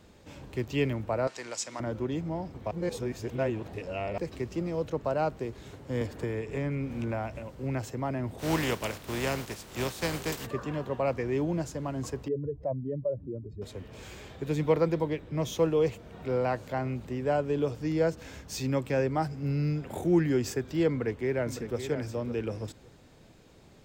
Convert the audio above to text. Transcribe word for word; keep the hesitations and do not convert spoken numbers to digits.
que tiene un parate en la semana de turismo, eso dice la industria, que tiene otro parate este, en la, una semana en julio para estudiantes y docentes, y que tiene otro parate de una semana en septiembre también para estudiantes y docentes. Esto es importante porque no solo es la cantidad de los días, sino que además julio y septiembre, que eran situaciones donde los docentes